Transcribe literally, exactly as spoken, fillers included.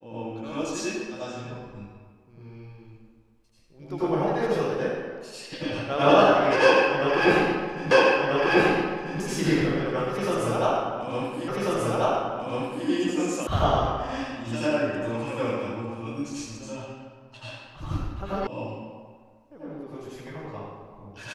어, 그렇지? 나가지고. 응. 음. 운동을 할 때 하셔도 돼? 나 럭키 선수다? 어, 럭키 선수다? 어, 럭키 선수. 아, 이 사람이 운동한다고? 너는 진짜. 어. 그거 중요한 거.